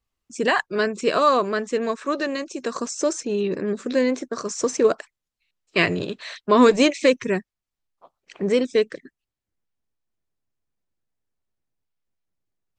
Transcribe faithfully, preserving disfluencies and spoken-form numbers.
انت لا، ما انت اه ما انت المفروض ان انت تخصصي، المفروض ان انت تخصصي وقت يعني. ما هو دي الفكرة، دي الفكرة.